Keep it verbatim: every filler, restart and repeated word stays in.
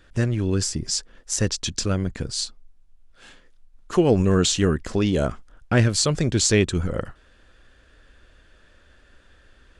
Then Ulysses said to Telemachus, "Call nurse Euryclea. I have something to say to her."